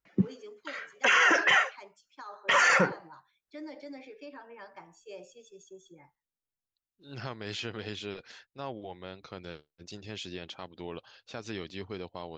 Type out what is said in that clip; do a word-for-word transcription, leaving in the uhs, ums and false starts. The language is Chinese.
我已经迫不及待的看机票和酒店了，真的真的是非常非常感谢，谢谢谢谢。那没事没事，那我们可能今天时间差不多了，下次有机会的话，我